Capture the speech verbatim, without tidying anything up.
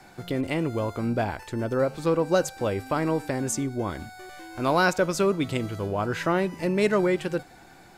And welcome back to another episode of Let's Play Final Fantasy one. In the last episode, we came to the Water Shrine and made our way to the